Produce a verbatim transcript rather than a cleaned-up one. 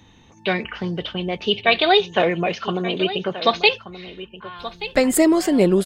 don't cling between their teeth regularly, so most commonly we think of flossing. Pensemos en el uso